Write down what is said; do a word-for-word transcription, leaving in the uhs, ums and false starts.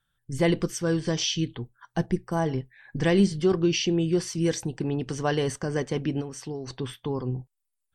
Взяли под свою защиту, опекали, дрались с дергающими ее сверстниками, не позволяя сказать обидного слова в ту сторону.